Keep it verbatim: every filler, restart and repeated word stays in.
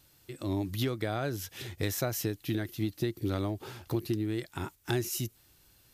en biogaz. Et ça, c'est une activité que nous allons continuer à inciter